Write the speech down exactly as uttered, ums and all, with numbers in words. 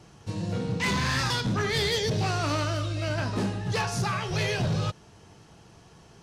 Everyone, yes I will.